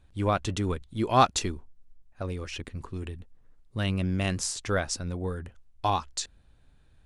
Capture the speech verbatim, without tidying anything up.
You ought to do it. You ought to, Alyosha concluded, laying immense stress on the word ought.